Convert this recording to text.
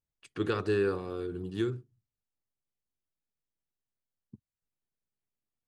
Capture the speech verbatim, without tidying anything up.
Tu peux garder euh, le milieu.